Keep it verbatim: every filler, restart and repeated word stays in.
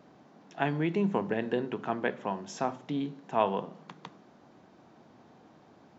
I am waiting for Brandon to come back from Safti Tower